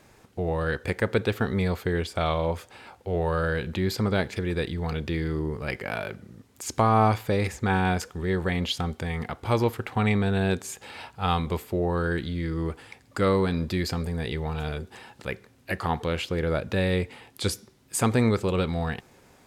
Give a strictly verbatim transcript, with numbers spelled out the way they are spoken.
or pick up a different meal for yourself, or do some other activity that you want to do, like a spa, face mask, rearrange something, a puzzle for twenty minutes um, before you go and do something that you want to like accomplish later that day. Just something with a little bit more